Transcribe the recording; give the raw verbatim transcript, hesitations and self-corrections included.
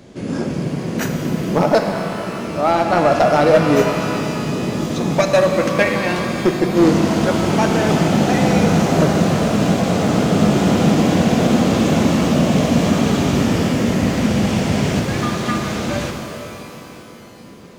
Wah, tambah sak kalian gitu. Sempat taruh bedengnya. Sempat taruh bedeng.